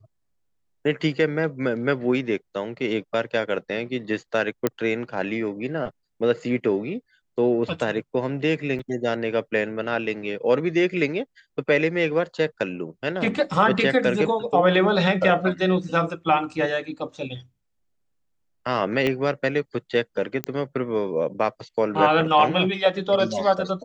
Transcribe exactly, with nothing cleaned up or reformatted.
नहीं ठीक है, मैं मैं, मैं वही देखता हूँ कि एक बार क्या करते हैं कि जिस तारीख को ट्रेन खाली होगी ना, मतलब सीट होगी, तो उस अच्छा। तारीख को हम देख लेंगे, जाने का प्लान बना लेंगे और भी देख लेंगे। तो पहले मैं एक बार चेक कर लूँ, है ना। टिकट, हाँ मैं चेक टिकट करके देखो फिर तुम्हें अवेलेबल है क्या, बताता फिर हूँ। दिन उस हिसाब से प्लान किया जाए कि कब चलें। हाँ, मैं एक बार पहले खुद चेक करके तुम्हें फिर वापस कॉल हाँ बैक अगर करता हूँ नॉर्मल ना। मिल जाती तो और फिर अच्छी बात है, वापस तो